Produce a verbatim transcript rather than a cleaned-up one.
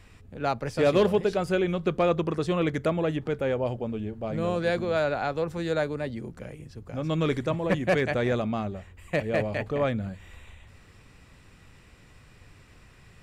la prestación. Si Adolfo te cancela y no te paga tu prestación, le quitamos la jipeta ahí abajo cuando vaya. No, de algo, a Adolfo yo le hago una yuca ahí en su casa. No, no, no, le quitamos la jipeta ahí a la mala, ahí abajo. ¿Qué vaina es?